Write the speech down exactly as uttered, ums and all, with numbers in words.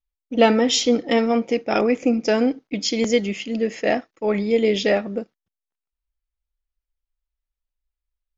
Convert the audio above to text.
La machine inventée par Withington utilisait du fil de fer pour lier les gerbes.